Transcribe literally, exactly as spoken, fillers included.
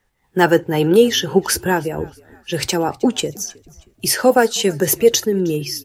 Nawet najmniejszy huk sprawiał, że chciała uciec i schować się w bezpiecznym miejscu.